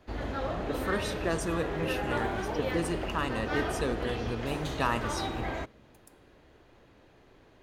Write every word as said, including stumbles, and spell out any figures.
The first Jesuit missionaries to visit China did so during the Ming Dynasty.